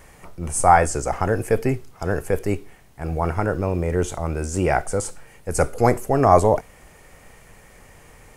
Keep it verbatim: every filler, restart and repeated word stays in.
The size is one hundred fifty, one hundred fifty, and one hundred millimeters on the Z-axis. It's a point four nozzle.